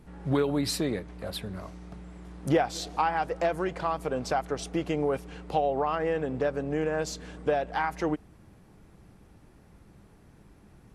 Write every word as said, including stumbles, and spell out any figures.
Will we see it, yes or no? Yes, I have every confidence after speaking with Paul Ryan and Devin Nunes that after we